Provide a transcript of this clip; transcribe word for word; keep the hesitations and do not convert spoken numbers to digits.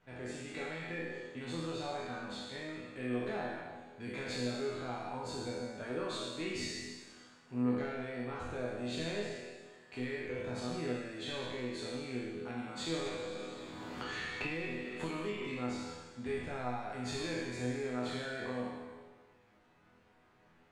específicamente, y nosotros hablamos en el local de Calle La Bruja once setenta y dos bis, un local de Master D Js que presta sonido, de jockey, sonido y animación, que fueron víctimas de esta inseguridad que se vive en la ciudad de Córdoba.